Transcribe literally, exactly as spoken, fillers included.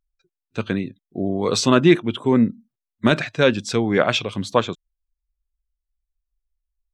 تقنية. والصناديق بتكون ما تحتاج تسوي عشرة خمسة عشر